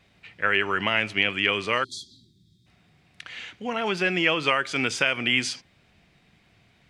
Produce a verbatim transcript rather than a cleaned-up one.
Area reminds me of the Ozarks. When I was in the Ozarks in the seventies,